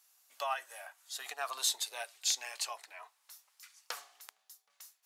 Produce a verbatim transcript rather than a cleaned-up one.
bite there. So you can have a listen to that snare top now.